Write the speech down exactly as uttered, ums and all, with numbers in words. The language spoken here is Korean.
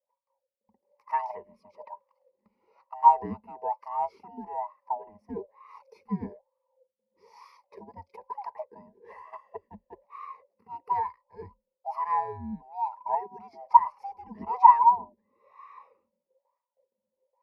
그런 적이 있으시다. 근데 왜 이렇게 막 다 힘으로 하고 그래서 지금 저보다 조금 더 가까이. 그러니까 이 사람이 얼굴이 진짜 씨디로 그려져요.